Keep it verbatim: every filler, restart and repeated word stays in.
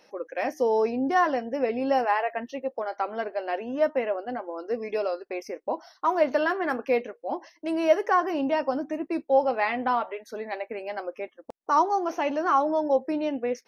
கொடுக்குறேன். ஸோ இந்தியால இருந்து வெளியில வேற கண்ட்ரிக்கு போன தமிழர்கள் நிறைய பேரை வந்து நம்ம வந்து வீடியோல வந்து பேசியிருப்போம். அவங்கள்ட்ட எல்லாமே நம்ம கேட்டிருப்போம், நீங்க எதுக்காக இந்தியாவுக்கு வந்து திருப்பி போக வேண்டாம் அப்படின்னு சொல்லி நினைக்கிறீங்க நம்ம கேட்டிருப்போம். அவங்கவுங்க சைட்ல இருந்து அவங்கவுங்க ஒப்பீனியன் பேஸ்